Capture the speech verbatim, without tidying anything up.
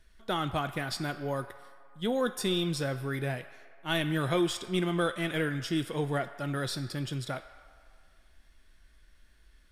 On Podcast Network, your teams every day. I am your host, media member, and editor-in-chief over at thunderous intentions dot com.